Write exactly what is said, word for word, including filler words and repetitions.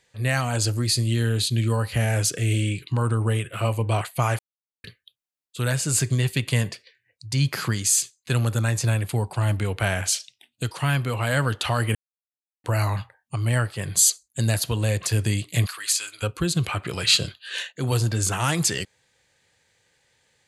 Now, as of recent years, New York has a murder rate of about five. So that's a significant decrease than when the nineteen ninety-four crime bill passed. The crime bill, however, targeted brown Americans, and that's what led to the increase in the prison population. It wasn't designed to.